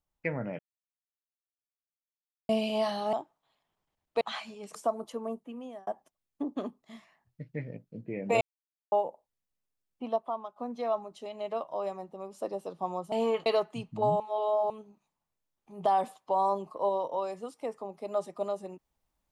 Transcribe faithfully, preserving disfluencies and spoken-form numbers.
¿Qué manera? Eh, ah, pero, ay, es que está mucho mi intimidad. Entiendo. Pero si la fama conlleva mucho dinero, obviamente me gustaría ser famosa. Eh, Pero Ujú. tipo mm, Daft Punk o, o esos que es como que no se conocen.